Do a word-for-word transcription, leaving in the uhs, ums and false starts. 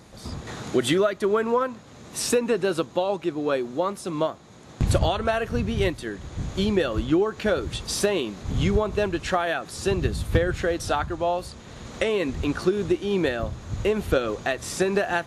Would you like to win one? Cinda does a ball giveaway once a month. To automatically be entered, email your coach saying you want them to try out Cinda's Fair Trade soccer balls and include the email info at cinda